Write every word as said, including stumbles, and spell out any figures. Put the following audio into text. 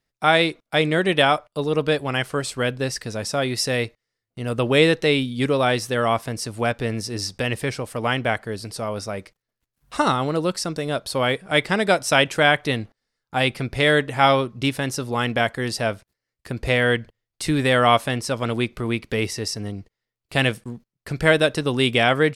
I, I nerded out a little bit when I first read this because I saw you say, you know, the way that they utilize their offensive weapons is beneficial for linebackers. And so I was like, huh, I want to look something up. So I, I kind of got sidetracked and I compared how defensive linebackers have compared to their offensive on a week per week basis and then kind of compared that to the league average.